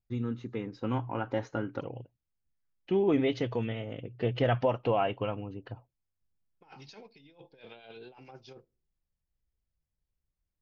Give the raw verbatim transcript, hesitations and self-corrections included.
non ci penso, no? Ho la testa altrove. Tu invece come, che, che rapporto hai con la musica? Ma diciamo che io per la maggior